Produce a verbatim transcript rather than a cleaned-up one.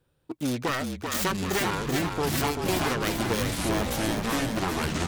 ಈಗ ಸಂಗ್ರಹ ಕೇಂದ್ರವಾಗಿದೆ.